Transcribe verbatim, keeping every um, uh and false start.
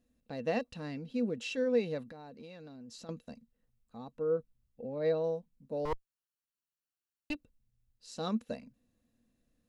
By that time, he would surely have got in on something. Copper, oil, gold, something.